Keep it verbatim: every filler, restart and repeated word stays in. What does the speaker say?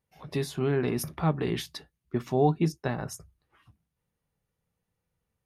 This release published before his death.